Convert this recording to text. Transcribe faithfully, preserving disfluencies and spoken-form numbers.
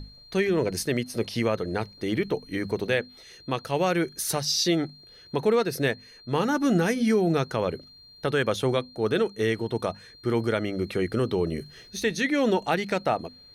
というのがですねみっつのキーワードになっているということで、まあ、変わる、刷新、まあ、これはですね学ぶ内容が変わる。例えば小学校での英語とかプログラミング教育の導入、そして授業のあり方、まあ